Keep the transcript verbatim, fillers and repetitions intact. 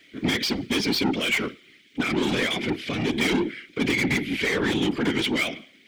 Mix of business and pleasure. Not only often fun to do, but they can be very lucrative as well.